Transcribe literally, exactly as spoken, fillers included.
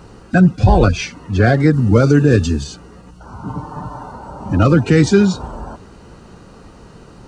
and polish jagged, weathered edges. In other cases,